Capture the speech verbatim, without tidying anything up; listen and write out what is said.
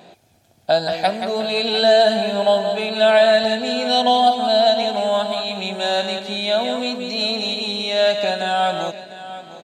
الحمد لله رب العالمين الرحمن الرحيم مالك يوم الدين إياك نعبد